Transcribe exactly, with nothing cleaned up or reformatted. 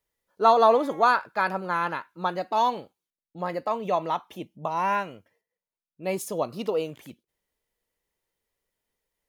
เราเรารู้สึกว่าการทำงานอะมันจะต้องมันจะต้องยอมรับผิดบ้างในส่วนที่ตัวเองผิด